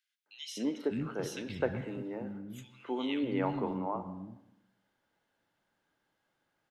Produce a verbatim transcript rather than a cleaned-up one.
Ni cette fraie, ni sa crinière, fournie et encore noire